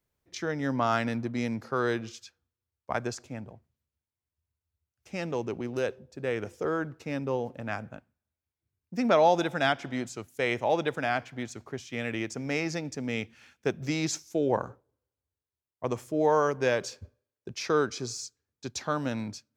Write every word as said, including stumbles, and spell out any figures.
picture in your mind and to be encouraged by this candle. Candle that we lit today, the third candle in Advent. You think about all the different attributes of faith, all the different attributes of Christianity. It's amazing to me that these four are the four that the church has determined